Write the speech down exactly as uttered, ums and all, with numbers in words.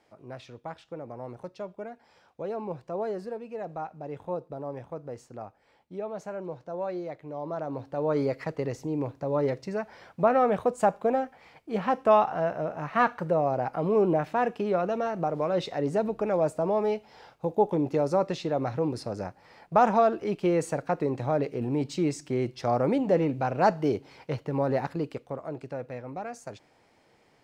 نشر و پخش کنه، به نام خود چاپ کنه و یا محتوای از رو بگیره برای خود به نام خود به اصطلاح، یا مثلا محتوای یک نامه را، محتوای یک خط رسمی، محتوای یک چیز به نام خود ثبت کنه. ای حتی حق داره امون نفر که این آدم بر بالایش عریضه بکنه و از تمام حقوق و امتیازاتش را محروم بسازه. به هر حال ای که سرقت و انتحال علمی چیست که چهارمین دلیل بر رد احتمال عقلی که قرآن کتاب پیغمبر است.